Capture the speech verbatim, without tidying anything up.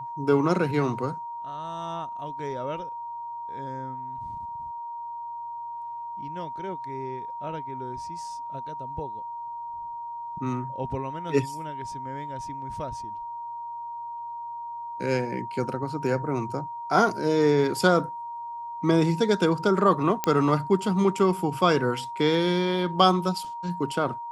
De una región, pues. Ah, ok, a ver. em, y no, creo que ahora que lo decís, acá tampoco. Mm. O por lo menos Es, ninguna que se me venga así muy fácil. eh, ¿qué otra cosa te iba a preguntar? Ah, eh, o sea, me dijiste que te gusta el rock, ¿no? Pero no escuchas mucho Foo Fighters. ¿Qué bandas sueles escuchar?